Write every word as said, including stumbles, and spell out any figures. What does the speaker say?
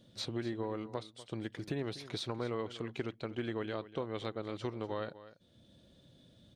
saab ülikool vastutustundlikelt inimestelt, kes on oma elu jooksul kirjutanud ülikooli atoomiosakonal surnuga